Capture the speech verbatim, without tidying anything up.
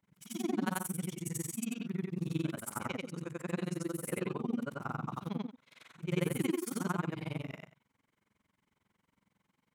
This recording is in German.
lassen sich diese Stilblüten jederzeit und wir können soziale Wunder machen, die der Sinn Zusammenhänge